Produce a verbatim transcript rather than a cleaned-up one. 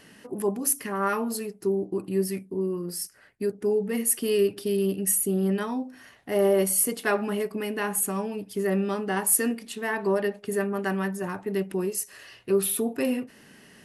Vou buscar os, YouTube, os, os YouTubers que, que ensinam. É, se você tiver alguma recomendação e quiser me mandar, sendo que tiver agora, quiser me mandar no WhatsApp depois, eu super